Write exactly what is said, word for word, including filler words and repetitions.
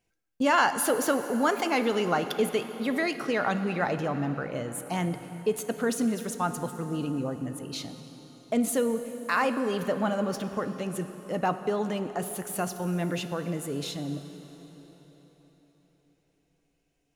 Yeah, so so one thing I really like is that you're very clear on who your ideal member is, and it's the person who's responsible for leading the organization. And so I believe that one of the most important things ab- about building a successful membership organization